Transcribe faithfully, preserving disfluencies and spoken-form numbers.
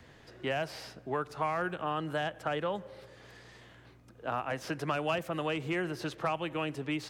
Yes, worked hard on that title. Uh, I said to my wife on the way here, this is probably going to be